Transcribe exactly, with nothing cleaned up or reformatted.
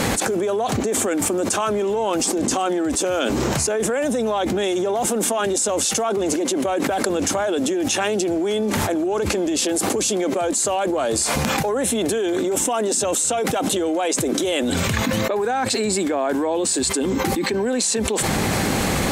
It's going to be a lot different from the time you launch to the time you return. So if you're anything like me, you'll often find yourself struggling to get your boat back on the trailer due to change in wind and water conditions pushing your boat sideways. Or if you do, you'll find yourself soaked up to your waist again. But with ARC's Easy Guide roller system, you can really simplify